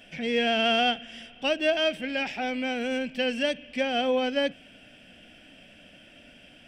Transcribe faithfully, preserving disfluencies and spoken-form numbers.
قد أفلح من تزكى وذكر